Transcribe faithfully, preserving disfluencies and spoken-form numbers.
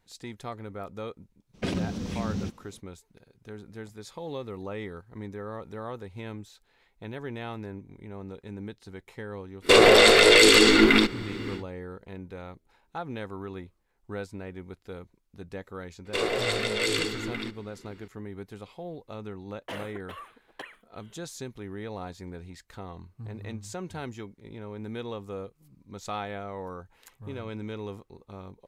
Steve, talking about th that part of Christmas, there's there's this whole other layer. I mean, there are there are the hymns, and every now and then, you know, in the in the midst of a carol, you'll see a deeper layer. And uh, I've never really resonated with the the decoration. That, for some people, that's not good for me. But there's a whole other la layer of just simply realizing that He's come. Mm-hmm. And and sometimes you'll, you know, in the middle of the Messiah, or right. you know, in the middle of uh,